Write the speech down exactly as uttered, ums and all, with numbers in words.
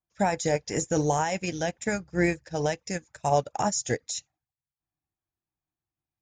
project is the live electro groove collective called Ostrich.